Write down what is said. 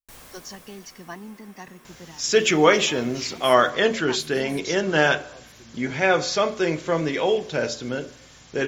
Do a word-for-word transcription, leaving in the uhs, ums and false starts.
Situations are interesting in that you have something from the Old Testament that